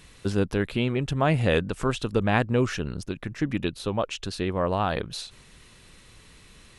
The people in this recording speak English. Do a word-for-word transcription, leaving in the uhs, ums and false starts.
was that there came into my head the first of the mad notions that contributed so much to save our lives.